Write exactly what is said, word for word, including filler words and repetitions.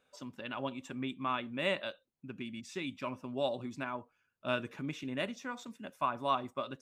something, I want you to meet my mate at the B B C, Jonathan Wall, who's now uh, the commissioning editor or something at Five Live. But at the